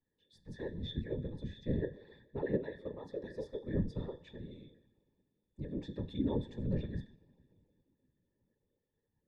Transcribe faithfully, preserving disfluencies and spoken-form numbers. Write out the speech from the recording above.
specjalnie śledziłem tego, co się dzieje, ale jedna informacja dość zaskakująca, czyli nie wiem, czy to keynote, czy wydarzenie